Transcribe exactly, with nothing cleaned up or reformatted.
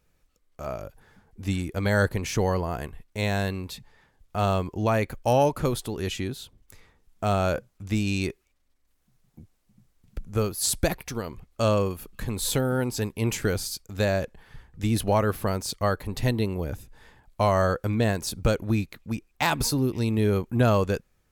uh, the American shoreline. And um, like all coastal issues, uh, the the spectrum of concerns and interests that these waterfronts are contending with are immense, but we we absolutely knew know that